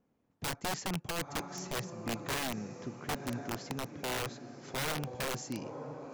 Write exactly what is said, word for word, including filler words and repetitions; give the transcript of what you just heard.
Partisan politics has begun to creep into Singapore's foreign policy.